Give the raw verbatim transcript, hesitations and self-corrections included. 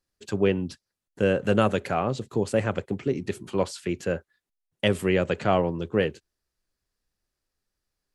to wind the, than other cars. Of course, they have a completely different philosophy to every other car on the grid.